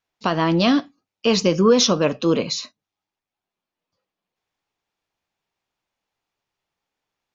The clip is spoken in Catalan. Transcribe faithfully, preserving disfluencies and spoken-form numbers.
L'espadanya és de dues obertures.